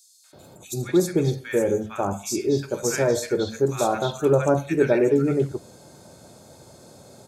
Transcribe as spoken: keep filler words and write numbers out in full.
In questo emisfero, infatti, essa potrà essere osservata solo a partire dalle regioni tropicali.